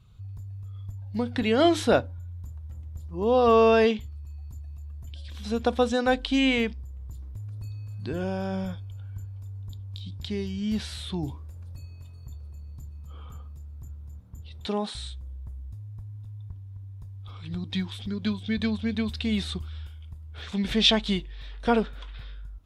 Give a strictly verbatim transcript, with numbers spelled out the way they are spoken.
Uma criança? Oi. O que você tá fazendo aqui? Ah, que que é isso? Que troço? Ai, meu Deus, meu Deus, meu Deus, meu Deus, que é isso? Vou me fechar aqui. Cara...